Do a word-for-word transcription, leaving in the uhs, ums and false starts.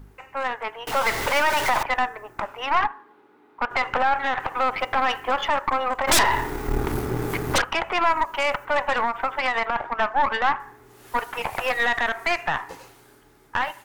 del delito de prevaricación administrativa contemplado en el artículo doscientos veintiocho del Código Penal. ¿Por qué estimamos que esto es vergonzoso y además una burla? Porque si en la carpeta hay